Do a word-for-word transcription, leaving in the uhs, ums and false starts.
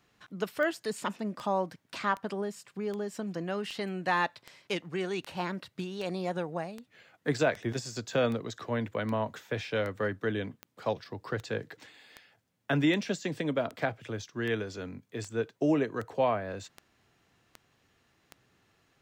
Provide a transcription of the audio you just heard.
The first is something called capitalist realism, the notion that it really can't be any other way. Exactly. This is a term that was coined by Mark Fisher, a very brilliant cultural critic. And the interesting thing about capitalist realism is that all it requires